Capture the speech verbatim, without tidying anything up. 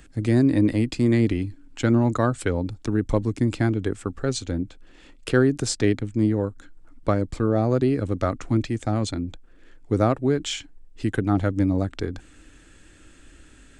Again, in eighteen eighty, General Garfield, the Republican candidate for president, carried the state of New York by a plurality of about twenty thousand, without which he could not have been elected.